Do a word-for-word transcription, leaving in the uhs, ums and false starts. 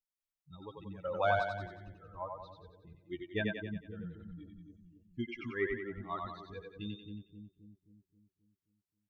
Now, looking at our last figures, our August fifteenth, we again comparing the future rate on August fifteenth.